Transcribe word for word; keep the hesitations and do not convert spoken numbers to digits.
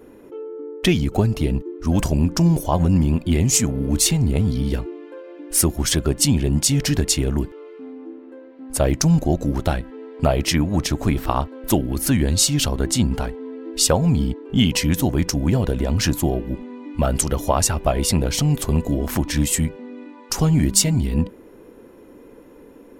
这一观点如同中华文明延续五千年一样，似乎是个尽人皆知的结论。在中国古代乃至物质匮乏、作物资源稀少的近代，小米一直作为主要的粮食作物，满足着华夏百姓的生存果腹之需，穿越千年，